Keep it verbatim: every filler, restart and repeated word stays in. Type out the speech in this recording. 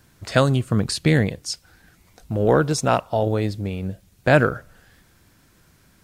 I'm telling you from experience, more does not always mean better.